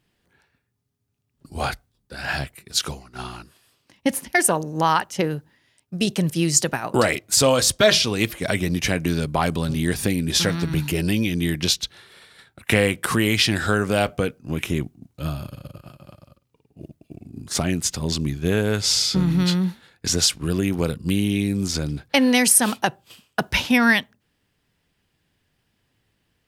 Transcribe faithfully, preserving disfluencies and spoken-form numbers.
What the heck is going on? It's there's a lot to be confused about. Right. So especially if, again, you try to do the Bible into your thing and you start mm. at the beginning and you're just, okay, creation, heard of that, but okay, uh, science tells me this. And mm-hmm. is this really what it means? And and there's some uh, apparent